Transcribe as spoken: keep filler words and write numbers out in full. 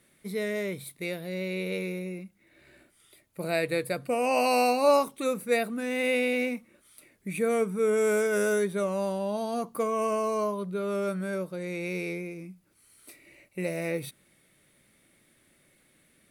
J'ai espéré, près de ta porte fermée, je veux encore demeurer. Laisse